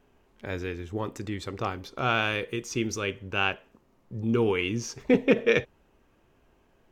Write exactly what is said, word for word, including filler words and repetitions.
as it is wont to do sometimes, uh, it seems like that noise